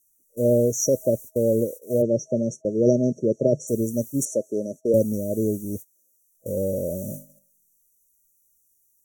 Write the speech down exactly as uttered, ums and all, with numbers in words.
sokaktól olvastam ezt a véleményt, hogy a Track Series-nek vissza kéne térni a régi